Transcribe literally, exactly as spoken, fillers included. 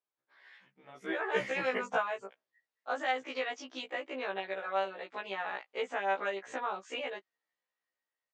No sé. Sí, me gustaba eso. O sea, es que yo era chiquita y tenía una grabadora y ponía esa radio que se llamaba Oxígeno.